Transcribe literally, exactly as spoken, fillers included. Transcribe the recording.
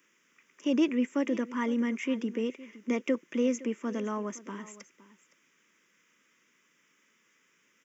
He did refer to the parliamentary debate that took place before the law was passed.